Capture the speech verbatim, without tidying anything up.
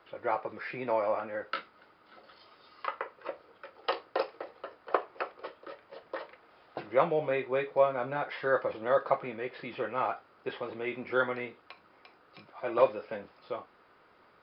So a drop of machine oil on there. Jumbo may make one. I'm not sure if another company makes these or not. This one's made in Germany. I love the thing. So.